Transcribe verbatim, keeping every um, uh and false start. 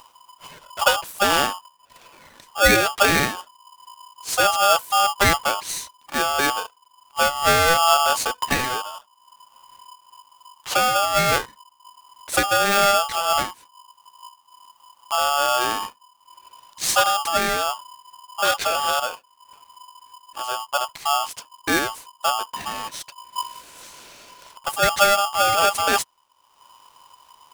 I think I